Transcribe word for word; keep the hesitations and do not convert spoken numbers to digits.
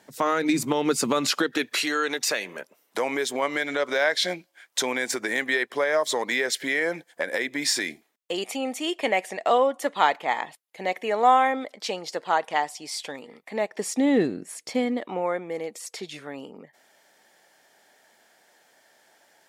Find these moments of unscripted, pure entertainment. Don't miss one minute of the action. Tune into the N B A playoffs on E S P N and A B C. A T and T connects an ode to podcasts. Connect the alarm, change the podcast you stream. Connect the snooze, ten more minutes to dream.